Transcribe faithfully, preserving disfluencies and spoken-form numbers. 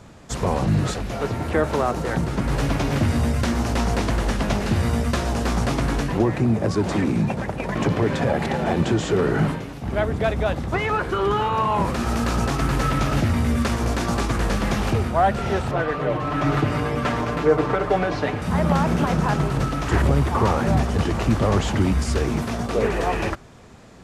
Spawns. Let's be careful out there. Working as a team to protect and to serve. Driver's got a gun. Leave us alone! Why aren't you just letting her go? We have a critical missing. I lost my puppy. To fight crime and to keep our streets safe.